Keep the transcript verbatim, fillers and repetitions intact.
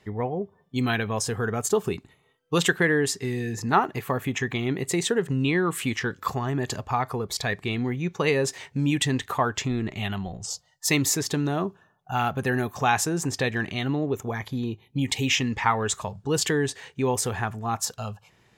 role. You might have also heard about Stillfleet. Ballistic Critters is not a far future game. It's a sort of near future climate apocalypse type game where you play as mutant cartoon animals. Same system though, uh, but there are no classes. Instead, you're an animal with wacky mutation powers called blisters. You also have lots of